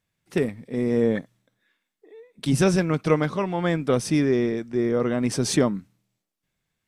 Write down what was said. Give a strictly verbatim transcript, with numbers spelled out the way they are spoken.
Sí, eh, quizás en nuestro mejor momento así de, de organización.